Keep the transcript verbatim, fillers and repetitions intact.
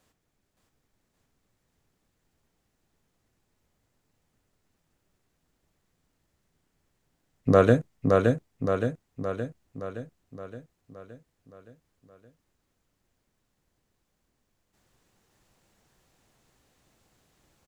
Vale, vale, vale, vale, vale, vale, vale, vale, vale.